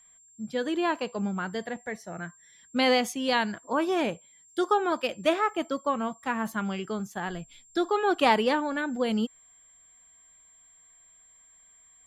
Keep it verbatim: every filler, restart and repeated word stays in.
yo diría que como más de tres personas, me decían, oye, tú como que, deja que tú conozcas a Samuel González, tú como que harías una buenísima